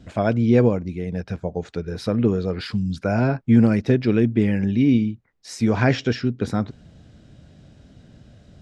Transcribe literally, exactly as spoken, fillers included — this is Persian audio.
فقط یه بار دیگه این اتفاق افتاده. سال دو هزار و شانزده یونایتد جلوی برنلی سی و هشت تا شوت به سمت